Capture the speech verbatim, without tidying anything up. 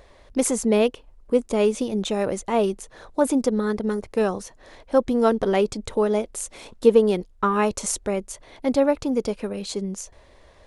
Missus Meg, with Daisy and Joe as aides, was in demand among the girls, helping on belated toilets, giving an eye to spreads, and directing the decorations.